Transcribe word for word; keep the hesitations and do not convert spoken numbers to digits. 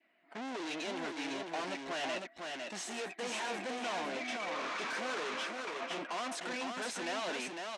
ruling interview on the planet to see if they have the knowledge, the courage, and on-screen personality